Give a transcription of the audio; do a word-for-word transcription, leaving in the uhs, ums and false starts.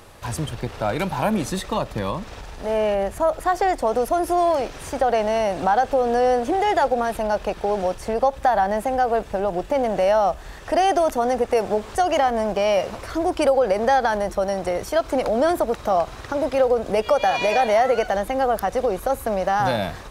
갔으면 좋겠다 이런 바람이 있으실 것 같아요. 네, 서, 사실 저도 선수 시절에는 마라톤은 힘들다고만 생각했고 뭐 즐겁다라는 생각을 별로 못했는데요. 그래도 저는 그때 목적이라는 게 한국 기록을 낸다라는 저는 이제 실업팀이 오면서부터 한국 기록은 내 거다, 내가 내야 되겠다는 생각을 가지고 있었습니다. 네.